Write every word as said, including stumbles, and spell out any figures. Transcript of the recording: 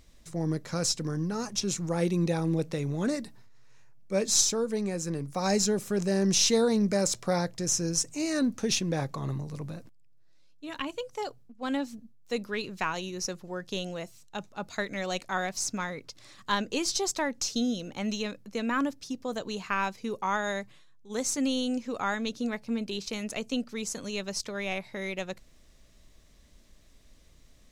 from a customer, not just writing down what they wanted, but serving as an advisor for them, sharing best practices, and pushing back on them a little bit. You know, I think that one of the great values of working with a, a partner like R F Smart um, is just our team and the the amount of people that we have who are listening, who are making recommendations. I think recently of a story I heard of a